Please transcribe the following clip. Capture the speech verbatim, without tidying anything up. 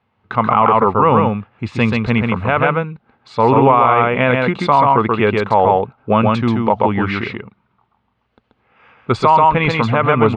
come out of her room, he sings Penny from Heaven, So Do I, and a cute song for the kids called One, Two, Buckle Your Shoe. The song Pennies from Heaven was